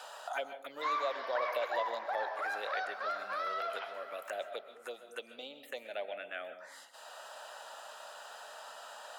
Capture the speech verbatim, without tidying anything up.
I'm, I'm really glad you brought up that leveling part, because I, I did want to know a little bit more about that. But the, the main thing that I want to know